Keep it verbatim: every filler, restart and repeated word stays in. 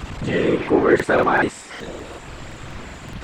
de conversar mais.